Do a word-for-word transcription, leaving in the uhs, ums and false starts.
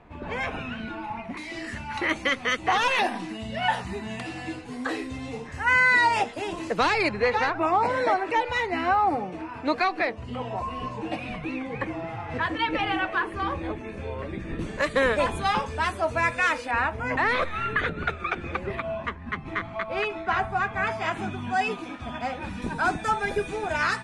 Vai, deixa. Tá bom, eu não quero mais não. Não quer o quê? Não posso. A tremedeira passou? Passou? Passou, foi a cachaça. E passou a cachaça, não foi? Olha o tamanho do buraco.